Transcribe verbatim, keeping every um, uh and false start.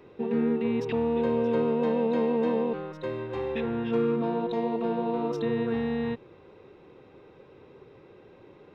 These posts, you should not post it.